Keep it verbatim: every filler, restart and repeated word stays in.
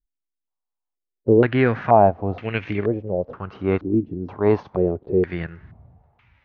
The Legio five was one of the original twenty-eight legions raised by Octavian.